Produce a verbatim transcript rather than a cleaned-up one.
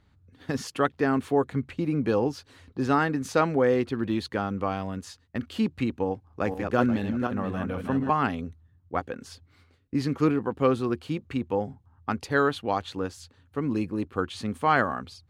has struck down four competing bills designed in some way to reduce gun violence and keep people like the gunmen in, in Orlando from buying weapons. These included a proposal to keep people on terrorist watch lists from legally purchasing firearms.